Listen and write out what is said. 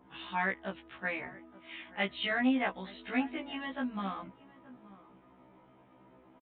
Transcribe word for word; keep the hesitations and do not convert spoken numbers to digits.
Heart of Prayer, a journey that will strengthen you as a mom